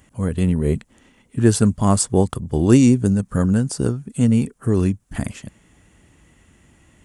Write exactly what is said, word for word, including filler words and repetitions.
or at any rate, it is impossible to believe in the permanence of any early passion.